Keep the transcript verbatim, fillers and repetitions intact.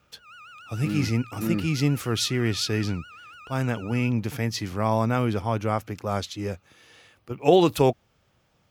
I think mm. he's in. I mm. think he's in for a serious season, playing that wing defensive role. I know he was a high draft pick last year, but all the talk